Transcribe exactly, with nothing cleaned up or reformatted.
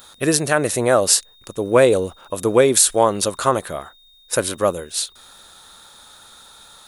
It isn't anything else but the wail of the wave swans of Connachar, said his brothers.